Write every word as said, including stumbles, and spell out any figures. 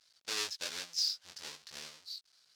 Plays veterans and told tales.